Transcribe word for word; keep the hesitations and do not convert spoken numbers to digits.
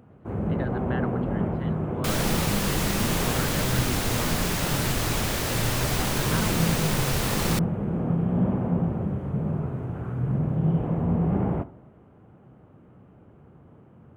It doesn't matter what your intent was.